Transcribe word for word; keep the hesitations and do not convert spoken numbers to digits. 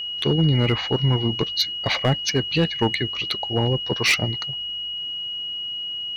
орієнтовані на реформи виборці, а фракція п'ять років критикувала Порошенка.